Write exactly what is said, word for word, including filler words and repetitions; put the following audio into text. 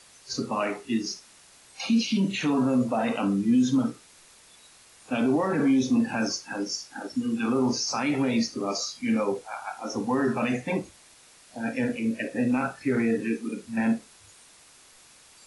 it's about is teaching children by amusement. Now, the word amusement has, has, has moved a little sideways to us, you know, uh, as a word, but I think uh, in, in, in that period it would have meant